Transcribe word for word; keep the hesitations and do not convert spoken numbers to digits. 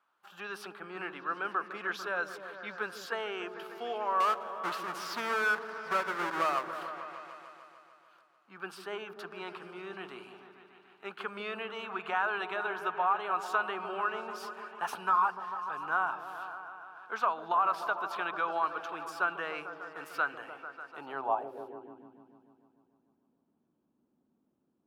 To do this in community. Remember, Peter says, you've been saved for a sincere brotherly love. You've been saved to be in community. In community, we gather together as the body on Sunday mornings. That's not enough. There's a lot of stuff that's going to go on between Sunday and Sunday in your life.